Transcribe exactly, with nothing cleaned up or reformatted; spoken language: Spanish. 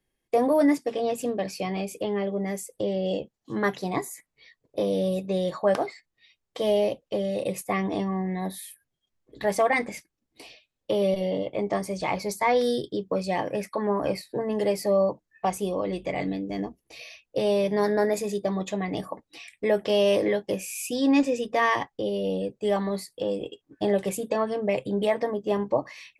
Tengo unas pequeñas inversiones en algunas eh, máquinas eh, de juegos que eh, están en unos restaurantes. Eh, entonces ya eso está ahí y pues ya es como es un ingreso pasivo literalmente, ¿no? Eh, no, no necesita mucho manejo. Lo que, lo que sí necesita, eh, digamos, eh, en lo que sí tengo que inver- invierto mi tiempo